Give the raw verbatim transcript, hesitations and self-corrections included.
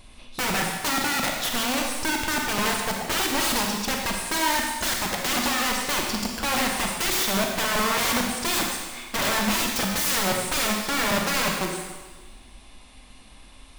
He discovered that Chinese people was the great leader to take the first step of the Empire State to declare secession from the United States and elevate to be the same hero of Americans.